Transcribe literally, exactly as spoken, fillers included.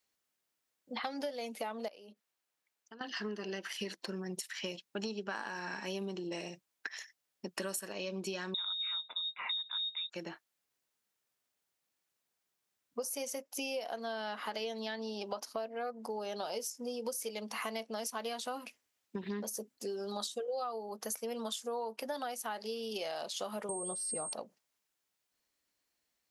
الحمد لله، أنتِ عاملة إيه؟ أنا الحمد لله بخير طول ما أنتِ بخير. قولي لي بقى أيام ال الدراسة الأيام دي عاملة كده؟ بُصّي يا ستي، أنا حاليًا يعني باتخرّج وناقص لي بُصّي الامتحانات ناقص عليها شهر، اهم. بس الت المشروع وتسليم المشروع وكده ناقص عليه شهر ونُص يعتبر.